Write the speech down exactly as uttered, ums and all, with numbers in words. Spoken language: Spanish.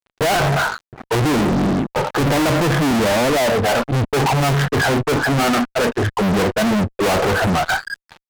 Ya, oye, ¿qué tal la posibilidad de alargar un poco más esas dos semanas para que se conviertan en cuatro semanas?